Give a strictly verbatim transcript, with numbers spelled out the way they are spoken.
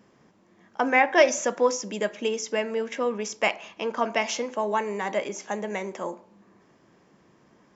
America is supposed to be the place where mutual respect and compassion for one another is fundamental